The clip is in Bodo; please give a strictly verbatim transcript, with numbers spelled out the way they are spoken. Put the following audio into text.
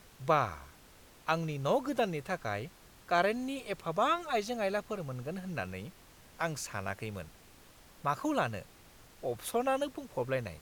बा! आंनि न' गोदाननि थाखाय कारेन्टनि एफाबां आइजें-आइलाफोर मोनगोन होन्नानै आं सानाखैमोन। माखौ लानो, अपसनआनो बुंफबलायनाय!